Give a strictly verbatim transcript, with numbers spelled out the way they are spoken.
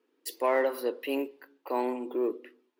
It is part of the Pink Cone group.